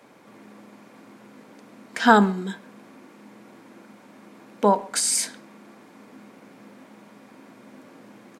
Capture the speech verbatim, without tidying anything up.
come, box,